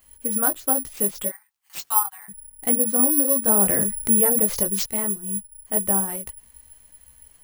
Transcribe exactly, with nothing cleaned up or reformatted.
his much-loved sister, his father, and his own little daughter, the youngest of his family, had died.